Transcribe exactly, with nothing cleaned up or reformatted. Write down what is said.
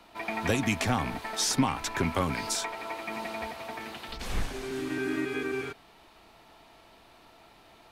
They become smart components.